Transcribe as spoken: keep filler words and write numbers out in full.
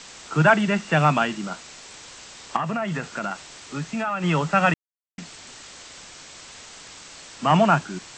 下り列車が参ります。危ないですから、内側にお下がり。まもなく、